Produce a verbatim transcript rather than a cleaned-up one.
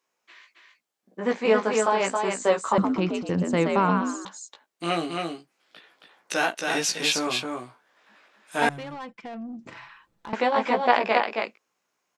The field, the field of science, science is so complicated and so vast. Mm-hmm. That, that is for sure. sure. Um, I feel like um, I feel like I, I better get get